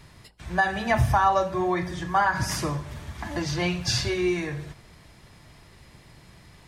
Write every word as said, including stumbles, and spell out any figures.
Na minha fala do oito de março, a gente